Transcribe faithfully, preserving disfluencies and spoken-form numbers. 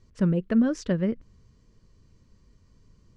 So make the most of it.